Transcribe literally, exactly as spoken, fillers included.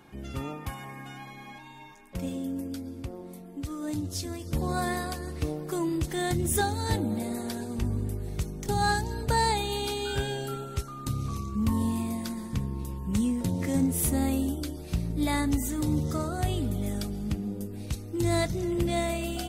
Tình buồn trôi qua cùng cơn gió nào thoáng bay, nhẹ như cơn say làm rung cõi lòng ngất ngây.